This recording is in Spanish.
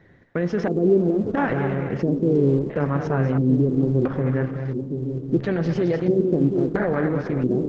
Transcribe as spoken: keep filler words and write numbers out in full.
Pones esa calle naranja, eh, se hace esta masa en invierno por lo general. De hecho, no sé si ya tienen Santa o algo similar.